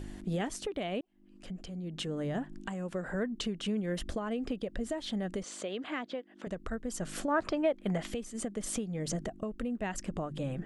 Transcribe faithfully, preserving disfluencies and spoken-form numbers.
Yesterday, continued Julia, I overheard two juniors plotting to get possession of this same hatchet for the purpose of flaunting it in the faces of the seniors at the opening basketball game.